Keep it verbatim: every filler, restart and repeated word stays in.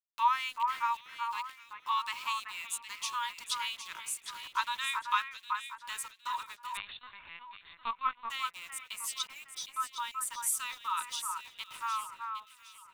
buying how like our behaviours. They're trying to change us. And I know I'm, I'm, there's a lot of information over here, but what I'm saying is it's changed my mindset so much in how